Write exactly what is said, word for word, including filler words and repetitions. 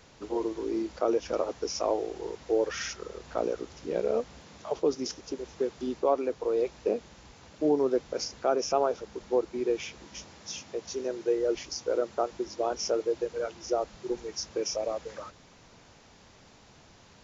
zborului cale ferată sau Porsche cale rutieră. Au fost discuții despre viitoarele proiecte, unul de care s-a mai făcut vorbire și, și ne ținem de el și sperăm ca în câțiva ani să-l vedem realizat, drumul expres Arad-Oradea.